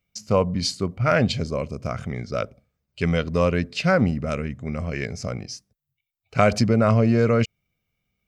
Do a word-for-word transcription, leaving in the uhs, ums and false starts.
تا بیست و پنج هزار تا تخمین زد که مقدار کمی برای گونه‌های انسانی است. ترتیب نهایی ارائه